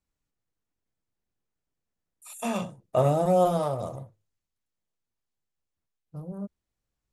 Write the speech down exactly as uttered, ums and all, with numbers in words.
آه آه